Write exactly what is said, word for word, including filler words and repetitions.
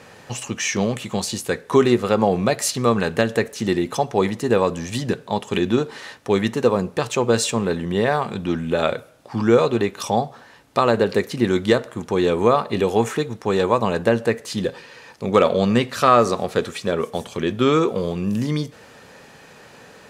construction qui consiste à coller vraiment au maximum la dalle tactile et l'écran pour éviter d'avoir du vide entre les deux, pour éviter d'avoir une perturbation de la lumière, de la couleur de l'écran par la dalle tactile et le gap que vous pourriez avoir et le reflet que vous pourriez avoir dans la dalle tactile. Donc voilà, on écrase en fait au final entre les deux, on limite